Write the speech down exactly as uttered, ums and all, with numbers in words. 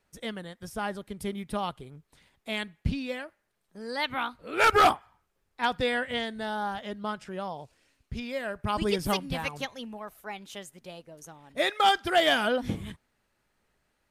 is imminent. The sides will continue talking. And Pierre Libre. Libre! Out there in uh, in Montreal. Pierre probably his hometown. We get significantly more French as the day goes on. In Montreal.